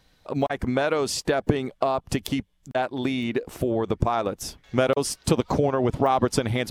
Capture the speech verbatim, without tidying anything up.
Mike Meadows stepping up to keep that lead for the Pilots. Meadows to the corner with Robertson, hands